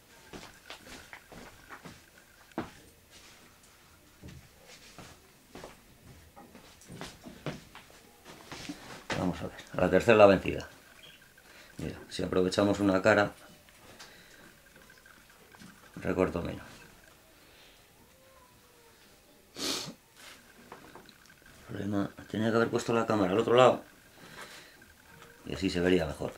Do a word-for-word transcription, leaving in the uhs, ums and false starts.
Vamos a ver, a la tercera la vencida. Mira, si aprovechamos una cara, recorto menos. El problema, tenía que haber puesto la cámara al otro lado y así se vería mejor.